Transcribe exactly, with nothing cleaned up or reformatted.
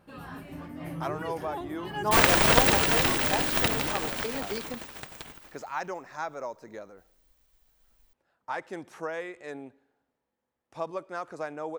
I don't know about you. No, that's being a deacon. Because I don't have it all together. I can pray in public now because I know what